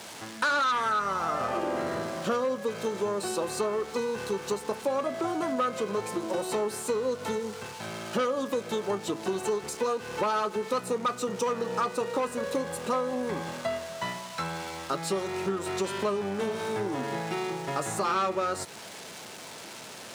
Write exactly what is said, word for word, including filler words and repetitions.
Ah! Held to your so so to just a thought of being around you makes me all so silky. Held to won't you please explain why you got so much enjoyment out of causing kids pain? I took here's just plain mean. A sour